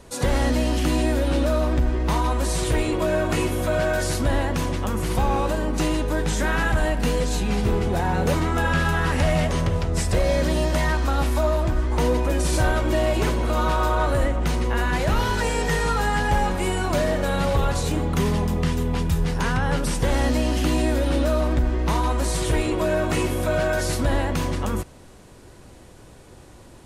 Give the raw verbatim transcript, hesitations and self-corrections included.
Standing here alone on the street where we first met, I'm falling deeper trying to get you out of my head. Staring at my phone, hoping someday you'll call it. I only knew I loved you when I watched you go. I'm standing here alone on the street where we first met. I'm